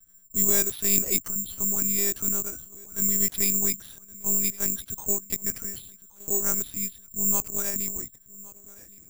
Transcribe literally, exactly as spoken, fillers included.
We wear the same aprons from one year to another, and we retain wigs, only thanks to court dignitaries, for Ramesses will not wear any wig.